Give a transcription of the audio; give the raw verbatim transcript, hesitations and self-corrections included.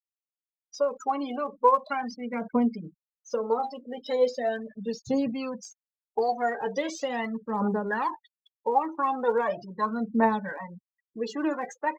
So twenty, look, both times we got twenty. So multiplication distributes over addition from the left or from the right. It doesn't matter. And we should have expected